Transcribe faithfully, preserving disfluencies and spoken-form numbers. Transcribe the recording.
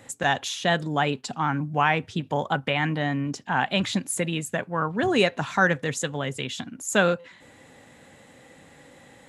that shed light on why people abandoned uh, ancient cities that were really at the heart of their civilizations. So